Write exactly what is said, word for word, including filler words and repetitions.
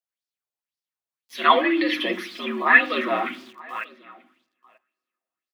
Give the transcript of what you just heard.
Surrounding districts from Maya Bazar